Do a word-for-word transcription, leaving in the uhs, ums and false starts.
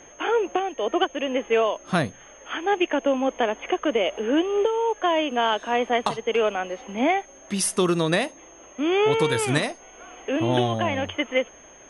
パンパンと音がするんですよ。はい、花火かと思ったら近くで運動会が開催されているようなんですね。ピストルのね、音ですね。運動会の季節です。